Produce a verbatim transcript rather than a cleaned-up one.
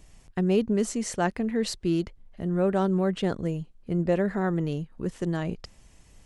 I made Missy slacken her speed and rode on more gently, in better harmony with the night.